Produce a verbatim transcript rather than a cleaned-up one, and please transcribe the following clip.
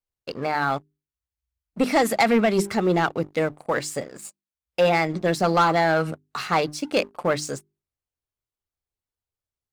now, because everybody's coming out with their courses, and there's a lot of high ticket courses